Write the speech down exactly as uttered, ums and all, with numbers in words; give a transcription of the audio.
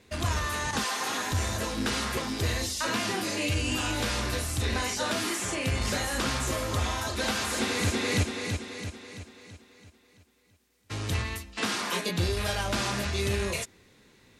I can do what I want to do.